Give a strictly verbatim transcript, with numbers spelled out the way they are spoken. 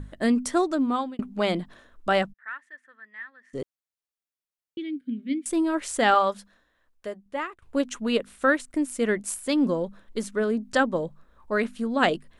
until the moment when, by a process of analysis, in convincing ourselves that that which we at first considered single is really double, or if you like,